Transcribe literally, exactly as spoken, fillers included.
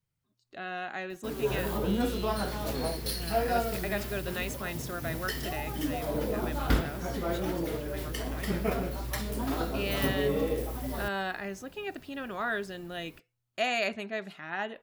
Uh, I was looking at the... Uh, I, was, I got to go to the Nice Wine store by work today because I worked at my mom's house. And uh, I was looking at the Pinot Noirs and like, A, I think I've had